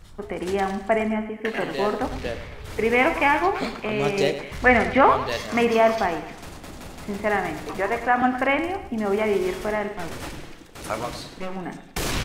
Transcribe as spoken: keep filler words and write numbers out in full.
lotería, un premio así súper gordo, primero que hago, eh, bueno, yo me iría del país, sinceramente. Yo reclamo el premio y me voy a vivir fuera del país. De una.